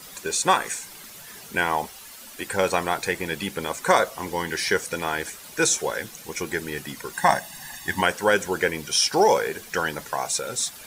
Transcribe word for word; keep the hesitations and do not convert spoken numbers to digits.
this knife. Now, because I'm not taking a deep enough cut, I'm going to shift the knife this way, which will give me a deeper cut. If my threads were getting destroyed during the process,